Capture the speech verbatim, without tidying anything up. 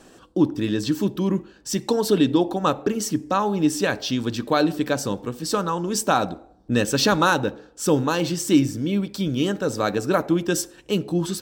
O Trilhas de Futuro se consolidou como a principal iniciativa de qualificação profissional no estado. Nessa chamada, são mais de seis mil e quinhentas vagas gratuitas em cursos